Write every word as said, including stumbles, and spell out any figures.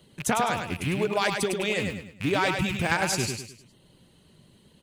Time. If you would like to win V I P passes